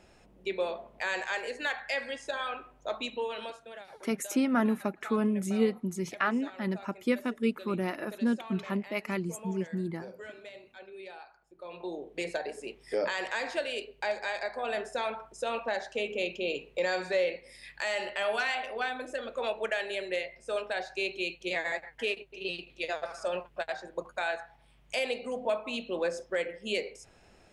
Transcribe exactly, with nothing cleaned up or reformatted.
Textilmanufakturen siedelten sich an, eine Papierfabrik wurde eröffnet und Handwerker ließen sich nieder. Yeah. And actually, I, I, I call them Sound, Sound Clash K K K, you know what I'm saying? And, and why why I say I come up with that name there, Sound Clash K K K or K K K or Sound Clash, is because any group of people will spread hate